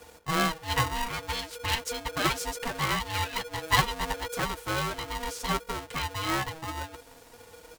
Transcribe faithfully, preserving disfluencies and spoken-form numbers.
Come out, you have the value of the telephone, and then the cell phone come out.